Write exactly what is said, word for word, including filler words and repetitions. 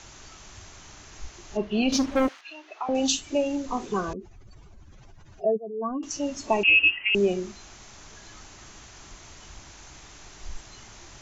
A beautiful pink orange flame of light, overlighted by the moon.